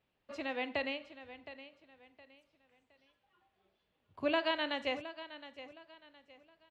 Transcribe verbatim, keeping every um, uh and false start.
వచ్చిన వెంటనే చిన్న వెంటనే చిన్న వెంటనే చిన్న వెంటనే కులగణన చేసి కులగణన చేసి కులగణన చేసి